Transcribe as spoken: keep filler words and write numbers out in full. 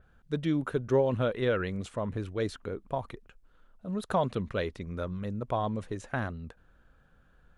The Duke had drawn her earrings from his waistcoat pocket, and was contemplating them in the palm of his hand.